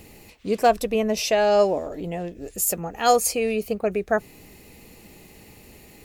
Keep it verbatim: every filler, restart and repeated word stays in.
you'd love to be in the show, or, you know, someone else who you think would be perfect.